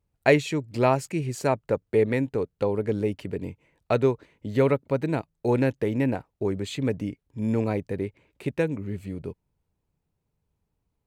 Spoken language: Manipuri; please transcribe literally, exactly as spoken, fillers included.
ꯑꯩꯁꯨ ꯒ꯭ꯂꯥꯁꯀꯤ ꯍꯤꯁꯥꯕꯇ ꯄꯦꯃꯦꯟꯠꯇꯣ ꯇꯧꯔꯒ ꯂꯩꯈꯤꯕꯅꯦ ꯑꯗꯣ ꯌꯧꯔꯛꯄꯗꯅ ꯑꯣꯟꯅ ꯇꯩꯅꯅ ꯑꯣꯏꯕꯁꯤꯃꯗꯤ ꯅꯨꯡꯉꯥꯏꯇꯔꯦ ꯈꯤꯇꯪ ꯔꯤꯚ꯭ꯌꯨꯗꯣ